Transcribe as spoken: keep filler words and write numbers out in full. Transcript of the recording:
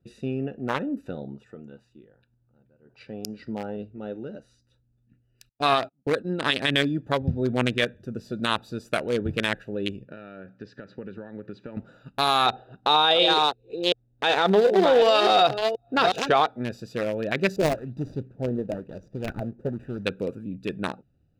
I've seen nine films from this year. I better change my, my list. Uh, Britton, I, I know you probably want to get to the synopsis. That way we can actually uh, discuss what is wrong with this film. Uh, I, uh, I, I'm a little, uh, not shocked necessarily. I guess uh, disappointed, I guess, because I'm pretty sure that both of you did not